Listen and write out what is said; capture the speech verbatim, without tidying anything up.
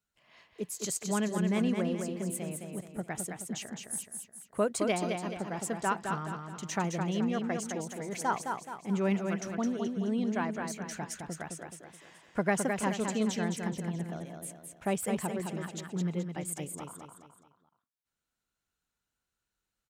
It's just, just one of the many ways you can save with Progressive Insurance. Quote today at progressive dot com to try the Name Your Price tool for yourself and join over twenty-eight million drivers who trust Progressive. Progressive Casualty Insurance Company and Affiliates. Price and coverage match limited by state law.